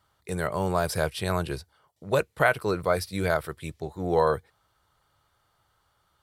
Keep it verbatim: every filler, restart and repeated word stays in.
in their own lives have challenges. What practical advice do you have for people who are